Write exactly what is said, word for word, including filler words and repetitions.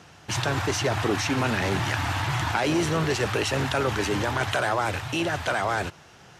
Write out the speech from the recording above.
instantes se aproximan a ella. Ahí es donde se presenta lo que se llama trabar, ir a trabar.